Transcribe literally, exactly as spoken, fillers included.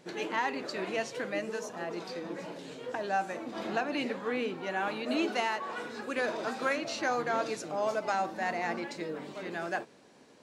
The attitude, he has tremendous attitude. I love it. Love it in the breed, you know. You need that. With a, a great show dog is all about that attitude, you know. That